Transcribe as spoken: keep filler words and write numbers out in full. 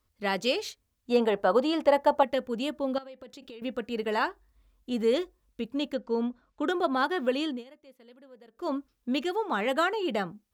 ராஜேஷ், எங்கள் பகுதியில் திறக்கப்பட்ட புதிய பூங்காவைப் பற்றி கேள்விப்பட்டீர்களா? இது பிக்னிக்குக்கும் குடும்பமாக வெளியில் நேரத்தை செலவிடுவதற்கும் மிகவும் அழகான இடம்.